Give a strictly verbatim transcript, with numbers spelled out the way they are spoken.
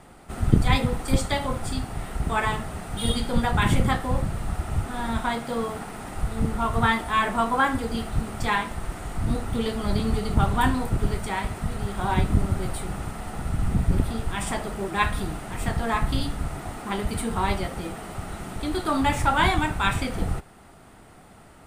যাই হোক, চেষ্টা করছি পড়ার। যদি তোমরা পাশে থাকো, হয়তো ভগবান আর ভগবান যদি চায়, মুখ তুলে কোনো দিন যদি ভগবান মুখ তুলে চায়, যদি হয় কোনো কিছু, দেখি আশা তো রাখি আশা তো রাখি ভালো কিছু হয় যাতে। কিন্তু তোমরা সবাই আমার পাশে থেকো।